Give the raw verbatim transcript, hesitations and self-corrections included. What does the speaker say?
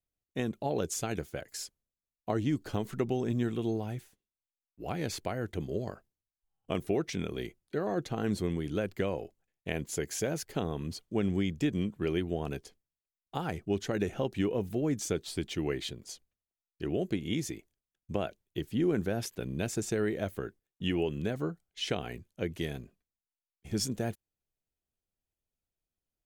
and all its side effects. Are you comfortable in your little life? Why aspire to more? Unfortunately, there are times when we let go, and success comes when we didn't really want it. I will try to help you avoid such situations. It won't be easy, but if you invest the necessary effort, you will never shine again. Isn't that